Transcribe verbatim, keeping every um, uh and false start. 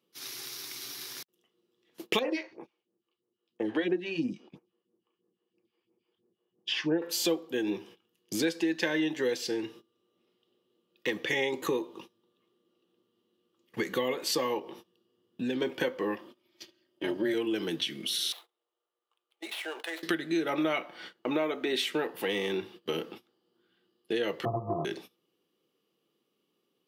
Played it and ready to eat. Shrimp soaked in zesty Italian dressing and pan cooked with garlic salt, lemon pepper, and real lemon juice. These shrimp taste pretty good. I'm not I'm not a big shrimp fan, but they are pretty good.